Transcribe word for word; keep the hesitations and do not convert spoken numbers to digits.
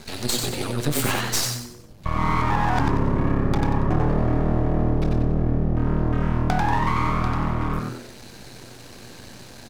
in this video with a friends.